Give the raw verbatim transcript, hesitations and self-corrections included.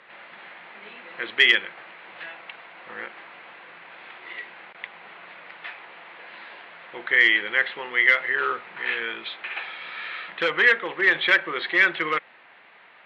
There's B in it. Alright. Okay, the next one we got here is to vehicles being checked with a scan tool.